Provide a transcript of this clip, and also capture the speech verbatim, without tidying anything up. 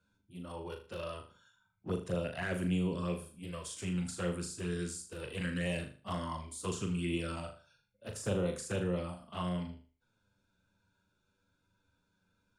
you know, with the with the avenue of, you know, streaming services, the internet, um, social media, et cetera, et cetera. Um,